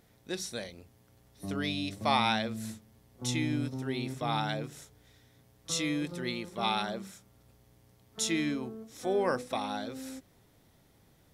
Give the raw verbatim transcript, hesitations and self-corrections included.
this thing. Three, five, two, three, five, two, three, five, two, four, five.